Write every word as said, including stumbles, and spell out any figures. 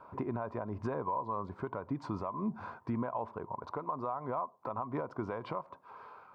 die Inhalte ja nicht selber, sondern sie führt halt die zusammen, die mehr Aufregung haben. Jetzt könnte man sagen, ja, dann haben wir als Gesellschaft